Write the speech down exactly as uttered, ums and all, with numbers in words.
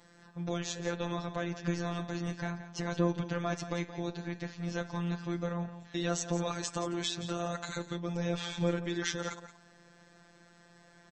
Больш вядомага палітыка Зелёнага Пазняка ці гатовы падтрымаць байкот гэтых незаконных выбараў? Я з павагай стаўлюся да ка гэ пэ бэ эн эф. Мы рабілі шэраг